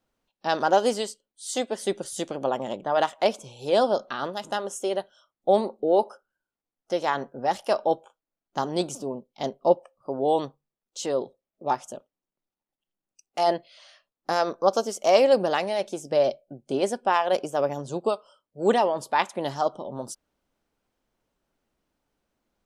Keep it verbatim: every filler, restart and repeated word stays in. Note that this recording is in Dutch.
Uh, maar dat is dus super, super, super belangrijk. Dat we daar echt heel veel aandacht aan besteden om ook te gaan werken op dat niks doen. En op gewoon chill wachten. En um, wat dat dus eigenlijk belangrijk is bij deze paarden, is dat we gaan zoeken hoe dat we ons paard kunnen helpen om ons